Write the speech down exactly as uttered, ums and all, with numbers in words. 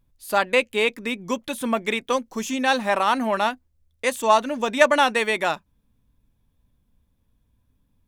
ਸਾਡੇ ਕੇਕ ਦੀ ਗੁਪਤ ਸਮੱਗਰੀ ਤੋਂ ਖੁਸ਼ੀ ਨਾਲ ਹੈਰਾਨ ਹੋਣਾ, ਇਹ ਸੁਆਦ ਨੂੰ ਵਧੀਆ ਬਣਾ ਦੇਵੇਗਾ।